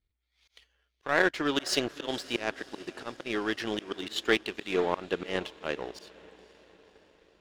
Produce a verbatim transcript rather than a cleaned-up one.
Prior to releasing films theatrically, the company originally released straight-to-video on-demand titles.